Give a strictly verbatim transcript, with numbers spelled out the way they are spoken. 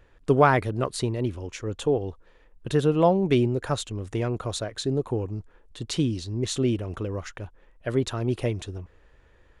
The wag had not seen any vulture at all, but it had long been the custom of the young Cossacks in the cordon to tease and mislead Uncle Eroshka every time he came to them.